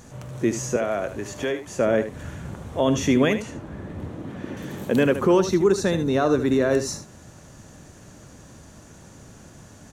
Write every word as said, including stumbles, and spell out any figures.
this uh, this Jeep. So on she went. And then of course you would have seen in the other videos